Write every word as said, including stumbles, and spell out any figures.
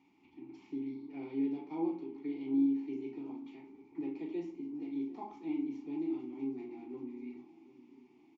silly. Uh, you have the power to create any physical object. The catches is that it talks and it's very annoying when you're alone with it.